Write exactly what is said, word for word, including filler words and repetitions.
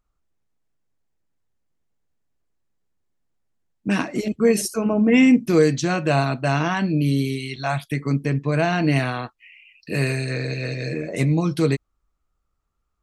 Ma in questo momento e già da, da anni l'arte contemporanea eh, è molto